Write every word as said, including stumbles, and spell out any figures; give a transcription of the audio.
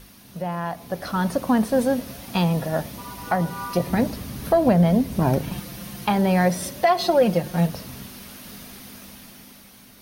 that the consequences of anger are different for women. Right. And they are especially different